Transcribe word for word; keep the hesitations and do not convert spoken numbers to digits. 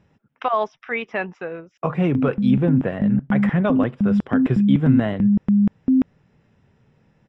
false pretenses. Okay, but even then, I kind of liked this part, because even then,